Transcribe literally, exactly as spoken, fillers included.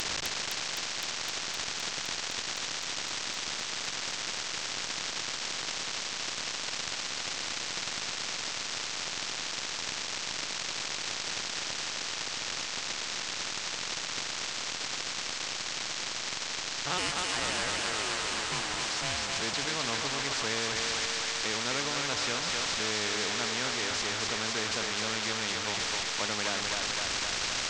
De hecho te conozco porque fue eh, una recomendación de un amigo que así es justamente este amigo que me dijo, bueno mira, mira, mira, mira.